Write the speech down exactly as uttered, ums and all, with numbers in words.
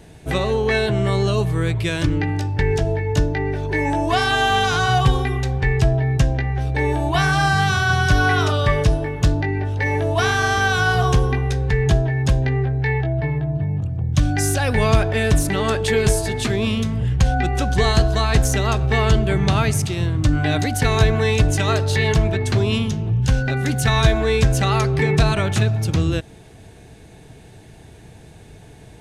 Going all over again. Whoa, whoa, whoa. Say what, it's not just a dream, but the blood lights up under my skin. Every time we touch in between, every time we talk about our trip to Berlin.